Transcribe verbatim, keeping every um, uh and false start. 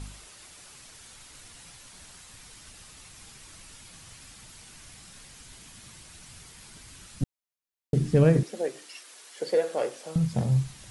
C'est vrai, c'est vrai. Je suis assez d'accord avec ça. ça